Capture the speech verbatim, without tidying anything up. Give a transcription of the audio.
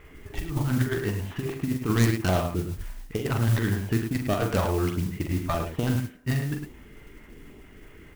two hundred sixty-three thousand eight hundred sixty-five dollars and eighty-five cents, and